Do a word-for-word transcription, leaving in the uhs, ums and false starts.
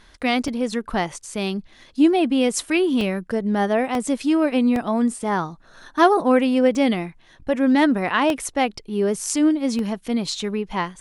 granted his request, saying, "You may be as free here, good mother, as if you were in your own cell. I will order you a dinner, but remember I expect you as soon as you have finished your repast."